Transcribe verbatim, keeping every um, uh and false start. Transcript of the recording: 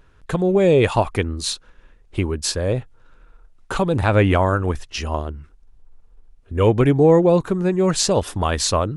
"Come away, Hawkins," he would say. "Come and have a yarn with John. Nobody more welcome than yourself, my son."